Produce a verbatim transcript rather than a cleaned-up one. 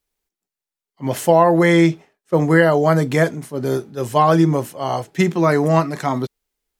I'm a far away from where I want to get and for the, the volume of uh, people I want in the conversation.